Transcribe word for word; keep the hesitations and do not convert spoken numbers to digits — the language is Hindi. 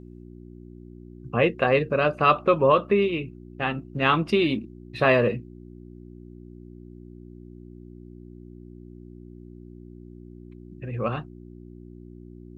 भाई ताहिर फराज साहब तो बहुत ही नामची शायर है। अरे वाह।